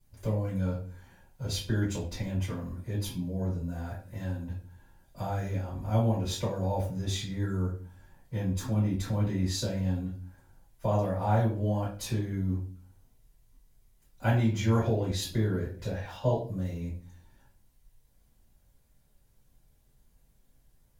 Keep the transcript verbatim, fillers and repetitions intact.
throwing a, a spiritual tantrum. It's more than that. And I um, I want to start off this year in twenty twenty saying, Father, I want to, I need your Holy Spirit to help me